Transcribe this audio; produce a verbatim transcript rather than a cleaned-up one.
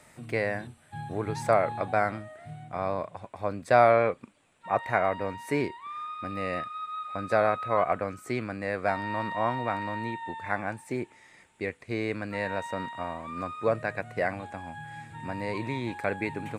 ke wulusar abang honjar athar adon si mane honjar athar adon si mane wang non ong wang non ni pukhang an si birthe mane lason non puan ta ka thiang lo ta ho mane ili karbe dum